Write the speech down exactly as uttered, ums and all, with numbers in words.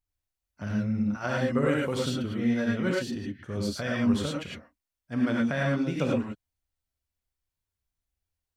And I'm very fortunate to be in a university because I am a researcher. I'm, an, I am legal